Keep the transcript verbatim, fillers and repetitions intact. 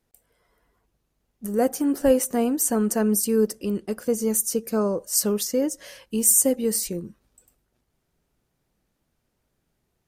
The Latin place name sometimes used in ecclesiastical sources is Sebusium.